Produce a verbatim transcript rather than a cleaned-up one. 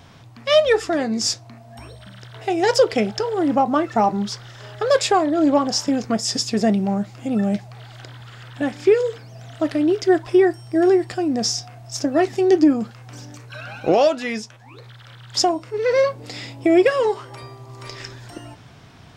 And your friends. Hey, that's okay. Don't worry about my problems. I'm not sure I really want to stay with my sisters anymore, anyway. And I feel like I need to repay your earlier kindness. It's the right thing to do. Whoa, jeez. So, here we go.